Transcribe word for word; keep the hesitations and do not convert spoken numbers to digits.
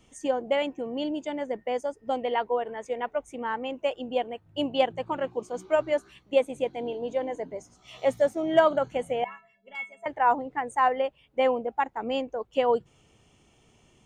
de veintiún mil millones de pesos, donde la gobernación aproximadamente invierte, invierte con recursos propios diecisiete mil millones de pesos. Esto es un logro que se da gracias al trabajo incansable de un departamento que hoy